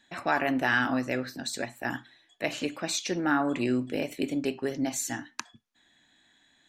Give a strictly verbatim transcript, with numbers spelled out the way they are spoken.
Chwarae'n dda oedd e wythnos diwetha, felly'r cwestiwn mawr yw beth fydd yn digwydd nesaf.